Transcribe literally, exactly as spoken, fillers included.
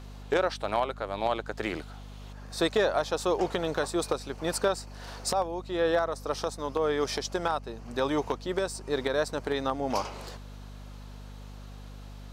ir aštuoniolika vienuolika trylika. Sveiki, aš esu ūkininkas Justas Lipnickas. Savo ūkyje Jaros trąšas naudoju jau šešti metai dėl jų kokybės ir geresnio prieinamumo.